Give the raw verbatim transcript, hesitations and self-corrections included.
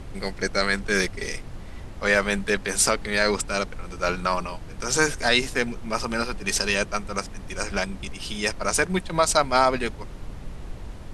completamente de que obviamente pensó que me iba a gustar, pero en total no, no. Entonces ahí se, más o menos utilizaría tanto las mentiras blanquirijillas para ser mucho más amable con,